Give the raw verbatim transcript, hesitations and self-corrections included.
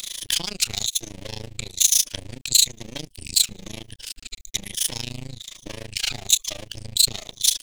In contrast to the wild beasts, I went to see the monkeys who lived in a fine, large house all to themselves.